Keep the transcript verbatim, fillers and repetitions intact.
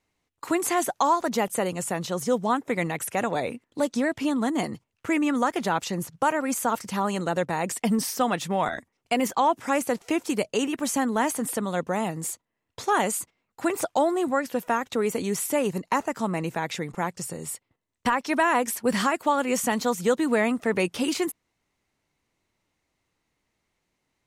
Quince has all the jet-setting essentials you'll want for your next getaway, like European linen, premium luggage options, buttery soft Italian leather bags, and so much more. And is all priced at fifty to eighty percent less than similar brands. Plus, Quince only works with factories that use safe and ethical manufacturing practices. Pack your bags with high-quality essentials you'll be wearing for vacations.